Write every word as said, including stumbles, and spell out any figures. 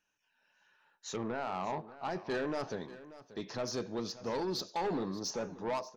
So now I fear nothing, because it was those omens that brought